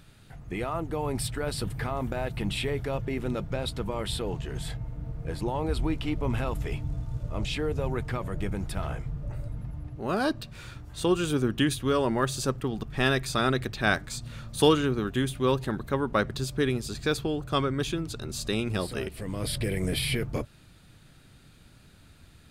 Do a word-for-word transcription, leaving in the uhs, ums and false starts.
The ongoing stress of combat can shake up even the best of our soldiers. As long as we keep them healthy, I'm sure they'll recover given time. What? Soldiers with reduced will are more susceptible to panic psionic attacks. Soldiers with reduced will can recover by participating in successful combat missions and staying healthy. Aside from us getting this ship up.